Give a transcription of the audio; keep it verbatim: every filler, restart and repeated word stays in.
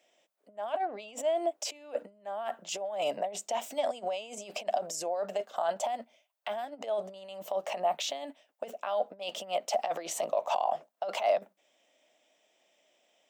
not a reason to not join. There's definitely ways you can absorb the content and build meaningful connection without making it to every single call. Okay.